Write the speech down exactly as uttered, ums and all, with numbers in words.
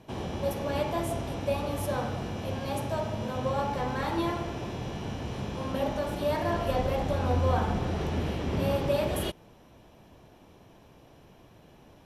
Los poetas quiteños son Ernesto Noboa Camaño, Humberto Fierro y Alberto Noboa. Eh, de ellos